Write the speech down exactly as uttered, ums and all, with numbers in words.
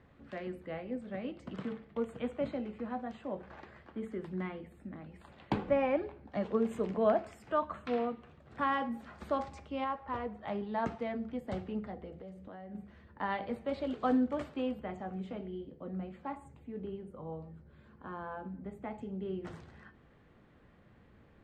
price, guys, right? If you, especially if you have a shop, this is nice, nice. Then I also got stock for pads, soft care pads. I love them. These I think are the best ones, uh, especially on those days that I'm usually on my first few days of um, the starting days.